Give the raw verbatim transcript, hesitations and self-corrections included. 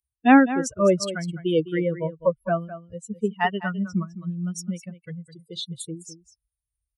Marek was always trying to be agreeable, poor fellow, as if he had it on his mind and he must make up for his deficiencies.